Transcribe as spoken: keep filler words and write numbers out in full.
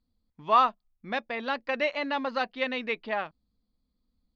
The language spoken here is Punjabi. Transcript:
ਵਾਹ! ਮੈਂ ਪਹਿਲਾਂ ਕਦੇ ਇੰਨਾ ਮਜ਼ਾਕੀਆ ਨਹੀਂ ਦੇਖਿਆ!